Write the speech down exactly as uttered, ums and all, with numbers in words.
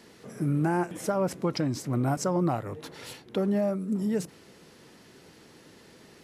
na całe społeczeństwo, na cały naród. To nie jest